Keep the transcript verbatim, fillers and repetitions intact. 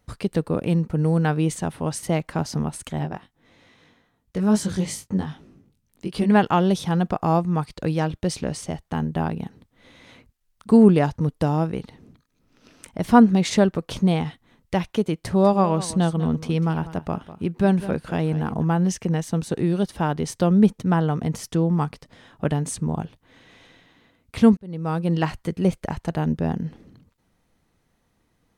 orket å gå inn på noen aviser for å se hva som var skrevet. Det var så rystende. Vi kunne vel alle kjenne på avmakt og hjelpeløshet den dagen. Goliat mot David. Jeg fant meg selv på kne, dekket i tårer og snørr noen timer etterpå, i bønn for Ukraina og menneskene som så urettferdig står midt mellom en stormakt og dens mål. Klumpen i magen lettet litt etter den bønnen.